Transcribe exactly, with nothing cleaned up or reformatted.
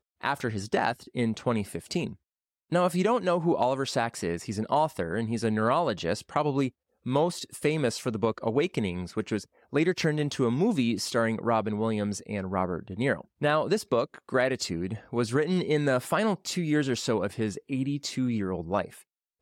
after his death in twenty fifteen. Now, if you don't know who Oliver Sacks is, he's an author and he's a neurologist, probably most famous for the book Awakenings, which was later turned into a movie starring Robin Williams and Robert De Niro. Now, this book, Gratitude, was written in the final two years or so of his eighty-two-year-old life.